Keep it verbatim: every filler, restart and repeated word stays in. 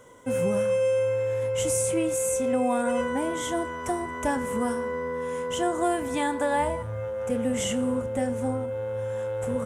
Vois, je suis si loin, mais j'entends ta voix. Je reviendrai dès le jour d'avant.